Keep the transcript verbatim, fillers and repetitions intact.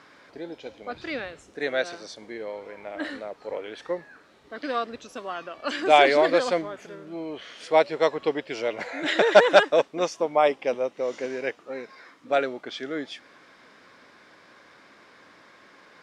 Tri ili četiri mjeseca? Pa tri mjeseca. Tri mjeseca sam bio ovaj, na, na porodiljskom. Tako da je odlično savladao. Da, i onda sam potrebno. shvatio kako je to biti žena. Odnosno majka, da to kad je rekao Bale Vukašinović.